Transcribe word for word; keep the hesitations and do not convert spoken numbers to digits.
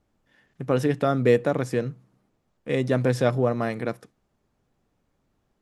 Me parece que estaba en beta recién. Eh, ya empecé a jugar Minecraft.